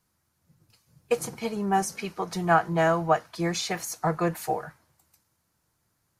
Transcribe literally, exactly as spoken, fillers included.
It's a pity most people do not know what gearshifts are good for.